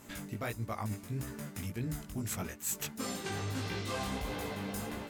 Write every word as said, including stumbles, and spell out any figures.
Die beiden Beamten blieben unverletzt.